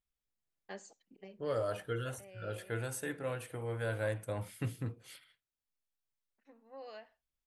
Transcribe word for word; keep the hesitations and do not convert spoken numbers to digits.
Assim, né? Pô, eu acho que eu já, acho que eu É, já sei pra onde que eu vou viajar então. boa.